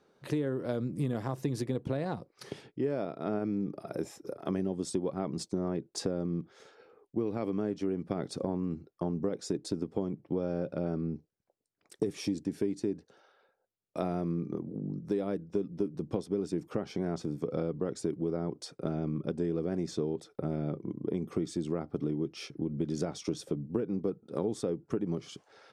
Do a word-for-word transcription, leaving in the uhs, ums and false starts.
clear, um, you know, how things are going to play out. Yeah, um, I, th- I mean, obviously, what happens tonight um, will have a major impact on on Brexit to the point where, um, if she's defeated, um, the, the the the possibility of crashing out of uh, Brexit without um, a deal of any sort uh, increases rapidly, which would be disastrous for Britain, but also pretty much